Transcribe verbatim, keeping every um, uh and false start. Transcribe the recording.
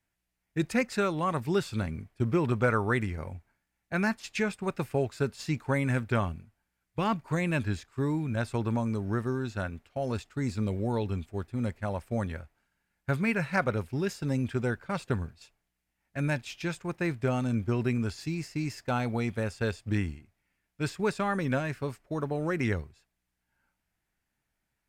It takes a lot of listening to build a better radio, and that's just what the folks at C. Crane have done. Bob Crane and his crew, nestled among the rivers and tallest trees in the world in Fortuna, California, have made a habit of listening to their customers. And that's just what they've done in building the C C Skywave S S B, the Swiss Army knife of portable radios.